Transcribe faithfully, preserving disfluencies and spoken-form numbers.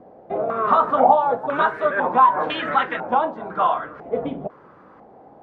Hustle hard, so my circle got keys like a dungeon guard. If he